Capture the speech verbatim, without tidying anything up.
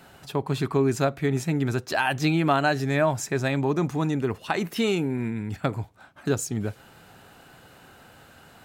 좋고 싫고 의사 표현이 생기면서 짜증이 많아지네요. 세상의 모든 부모님들 화이팅이라고 하셨습니다.